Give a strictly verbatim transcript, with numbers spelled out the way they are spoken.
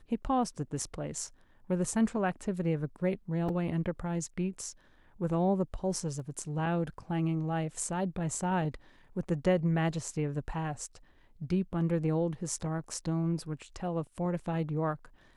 He paused at this place, where the central activity of a great railway enterprise beats, with all the pulses of its loud, clanging life, side by side with the dead majesty of the past, deep under the old historic stones which tell of fortified York,